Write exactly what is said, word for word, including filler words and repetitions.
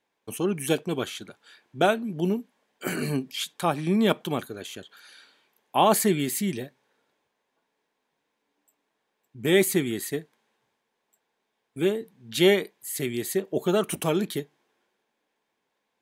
Sonra düzeltme başladı. Ben bunun tahlilini yaptım arkadaşlar. A seviyesi ile B seviyesi ve C seviyesi o kadar tutarlı ki